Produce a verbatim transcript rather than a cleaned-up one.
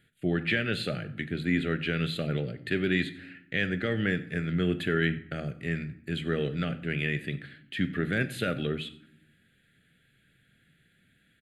for genocide, because these are genocidal activities, and the government and the military uh, in Israel are not doing anything to prevent settlers